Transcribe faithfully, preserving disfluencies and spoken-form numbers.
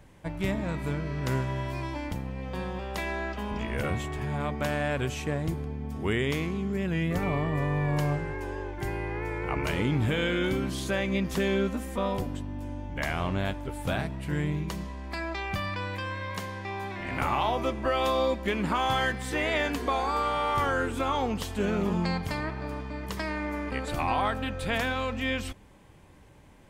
Together, just how bad a shape we really are. I mean, who's singing to the folks down at the factory? And all the broken hearts in bars on stools. It's hard to tell just